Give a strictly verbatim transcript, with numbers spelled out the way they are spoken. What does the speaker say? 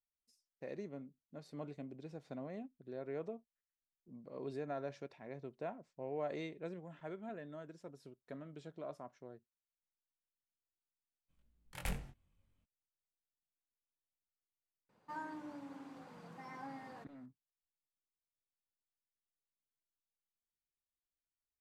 تقريبا نفس المواد اللي كان بيدرسها في ثانويه اللي هي الرياضه، ب- وزياده عليها شويه حاجات وبتاع. فهو ايه لازم يكون حاببها، لان هو يدرسها بس كمان بشكل اصعب شويه. مم.